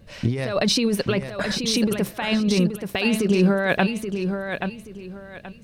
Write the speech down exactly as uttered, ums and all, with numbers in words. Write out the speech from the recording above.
Yeah. So and she was like, yeah. so, and she, she was, was like, the founding, she was the basically founding, her, basically her, and basically her. And